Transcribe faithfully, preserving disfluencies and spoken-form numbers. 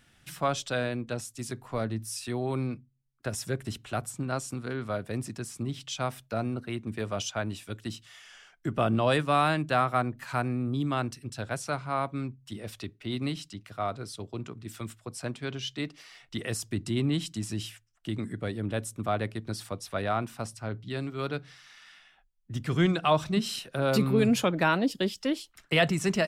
vorstellen, dass diese Koalition das wirklich platzen lassen will, weil wenn sie das nicht schafft, dann reden wir wahrscheinlich wirklich über Neuwahlen. Daran kann niemand Interesse haben, die F D P nicht, die gerade so rund um die fünf Prozent Hürde steht, die S P D nicht, die sich gegenüber ihrem letzten Wahlergebnis vor zwei Jahren fast halbieren würde. Die Grünen auch nicht. Die ähm, Grünen schon gar nicht, richtig? Ja, die sind ja